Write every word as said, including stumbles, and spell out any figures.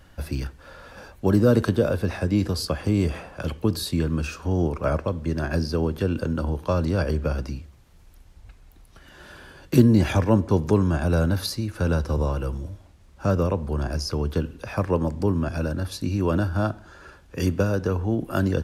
فيه. ولذلك جاء في الحديث الصحيح القدسي المشهور عن ربنا عز وجل أنه قال: يا عبادي إني حرمت الظلم على نفسي فلا تظالموا. هذا ربنا عز وجل حرم الظلم على نفسه ونهى عباده أن